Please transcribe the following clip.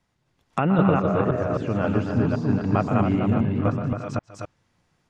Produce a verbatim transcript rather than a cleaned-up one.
Andererseits ist Journalismus in Massenmedien was